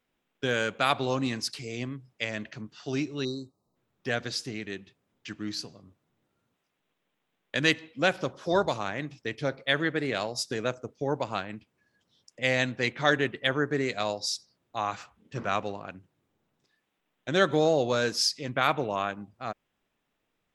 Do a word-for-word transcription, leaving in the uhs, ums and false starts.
the Babylonians came and completely devastated Jerusalem. And they left the poor behind. They took everybody else. They left the poor behind, and they carted everybody else off to Babylon. And their goal was in Babylon, uh,